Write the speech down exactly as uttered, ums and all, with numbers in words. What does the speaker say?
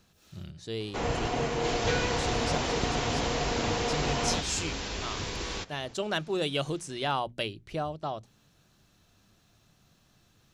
嗯，所以实际上今天继续啊，那中南部的游子要北漂到